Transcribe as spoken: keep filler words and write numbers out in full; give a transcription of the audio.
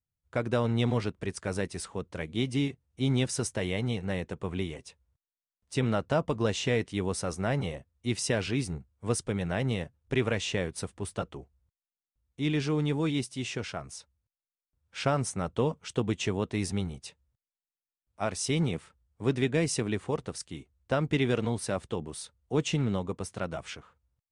когда он не может предсказать исход трагедии и не в состоянии на это повлиять. Темнота поглощает его сознание, и вся жизнь, воспоминания превращаются в пустоту. Или же у него есть еще шанс. Шанс на то, чтобы чего-то изменить. Арсеньев, выдвигайся в Лефортовский, там перевернулся автобус, очень много пострадавших.